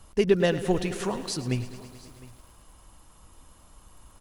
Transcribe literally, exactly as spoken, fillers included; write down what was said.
They demand forty francs of me.